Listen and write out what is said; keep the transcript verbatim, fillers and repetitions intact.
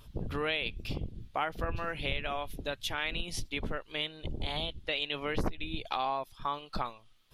Drake, former head of the Chinese department at the University of Hong Kong.